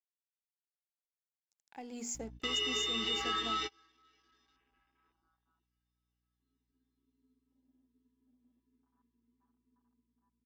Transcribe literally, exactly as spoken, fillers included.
алиса песня семьдесят два